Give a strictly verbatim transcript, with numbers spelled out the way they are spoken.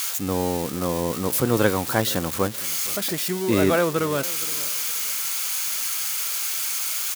No, no, no, foi no Dragão Caixa, não foi? Acho que aquilo agora é o Dragão.